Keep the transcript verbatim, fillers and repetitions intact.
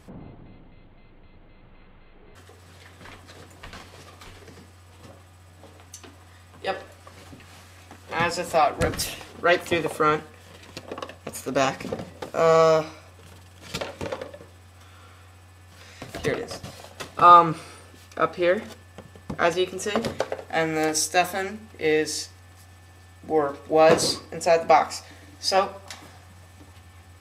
Yep. As I thought, ripped right through the front. That's the back. Uh, here it is. Um, up here, as you can see, and the stuffing is, or was, inside the box. So,